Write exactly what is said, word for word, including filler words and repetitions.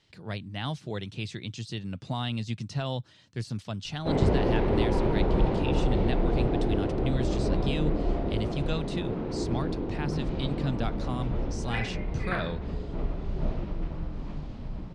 right now for it in case you're interested in applying. As you can tell, there's some fun challenges that happen there, some great communication and networking between entrepreneurs just like you. And if you go to smart passive income dot com slash pro,